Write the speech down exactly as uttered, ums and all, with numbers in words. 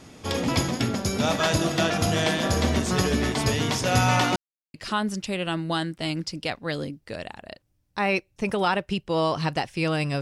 Concentrated on one thing to get really good at it. I think a lot of people have that feeling of